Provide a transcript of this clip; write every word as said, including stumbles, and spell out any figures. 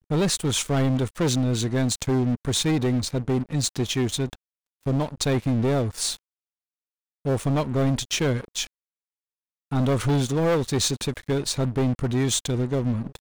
The list was framed of prisoners against whom proceedings had been instituted for not taking the oaths, or for not going to church, and of whose loyalty certificates had been produced to the government.